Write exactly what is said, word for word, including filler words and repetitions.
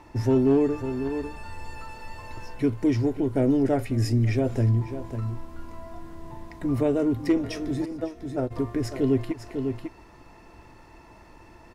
o valor, valor que eu depois vou colocar num gráficozinho que já tenho, já tenho, que me vai dar o tempo de exposição. Eu penso que ele aqui, que ele aqui